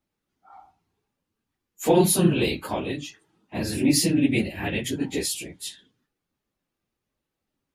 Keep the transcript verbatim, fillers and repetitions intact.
Folsom Lake College has recently been added to the district.